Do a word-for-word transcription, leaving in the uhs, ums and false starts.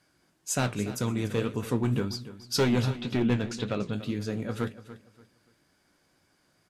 Sadly, it's only available for Windows, so you'll have to do Linux development using a vir-